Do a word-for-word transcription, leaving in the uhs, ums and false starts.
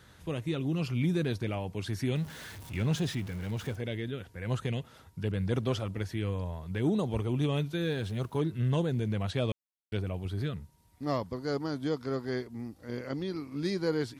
Por aquí algunos líderes de la oposición, yo no sé si tendremos que hacer aquello, esperemos que no, de vender dos al precio de uno, porque últimamente, señor Coll, no venden demasiado desde la oposición. No, porque además yo creo que eh, a mí líderes